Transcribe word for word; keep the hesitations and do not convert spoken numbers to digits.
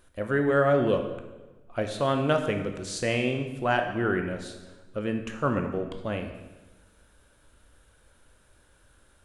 Everywhere I looked, I saw nothing but the same flat weariness of interminable plain.